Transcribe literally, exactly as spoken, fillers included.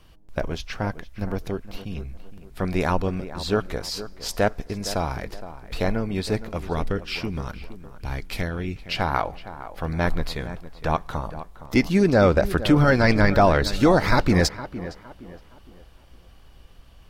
That was track number thirteen from the album Zirkus, Step Inside, piano music of Robert Schumann by Carrie Chow from Magnatune dot com. Did you know that for two hundred ninety-nine dollars, your happiness